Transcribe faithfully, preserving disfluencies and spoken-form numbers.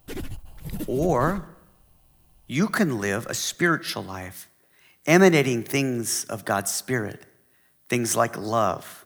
Or you can live a spiritual life, emanating things of God's Spirit, things like love,